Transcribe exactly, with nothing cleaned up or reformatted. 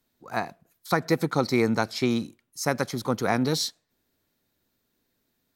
uh, slight difficulty in that she said that she was going to end it.